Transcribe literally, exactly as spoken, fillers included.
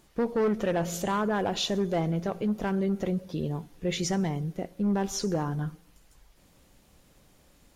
Poco oltre la strada lascia il Veneto entrando in Trentino, precisamente in Valsugana.